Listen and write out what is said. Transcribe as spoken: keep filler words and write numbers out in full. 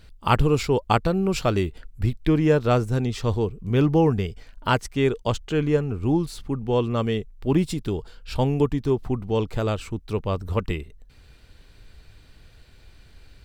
আঠারোশো আটান্ন সালে ভিক্টোরিয়ার রাজধানী শহর মেলবোর্নে, আজকের অস্ট্রেলিয়ান রুলস ফুটবল নামে পরিচিত সংগঠিত ফুটবল খেলার সূত্রপাত ঘটে।